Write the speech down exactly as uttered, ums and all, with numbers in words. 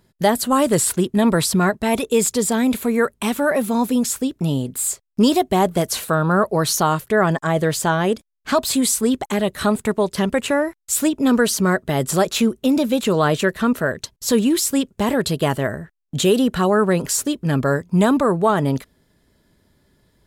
That's why the Sleep Number Smart Bed is designed for your ever-evolving sleep needs. Need a bed that's firmer or softer on either side? Helps you sleep at a comfortable temperature? Sleep Number Smart Beds let you individualize your comfort, so you sleep better together. J D Power ranks Sleep Number number one in